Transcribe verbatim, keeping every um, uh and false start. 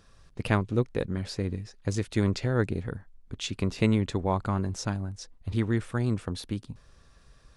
The Count looked at Mercedes as if to interrogate her, but she continued to walk on in silence, and he refrained from speaking.